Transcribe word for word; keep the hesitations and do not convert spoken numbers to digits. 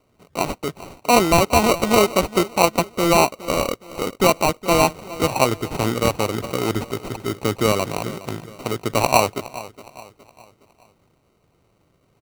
on aika heikosti palkattuja työpaikkoja, ja hallituksen reformista uudistettu työelämään. Oliko tähän alkuun?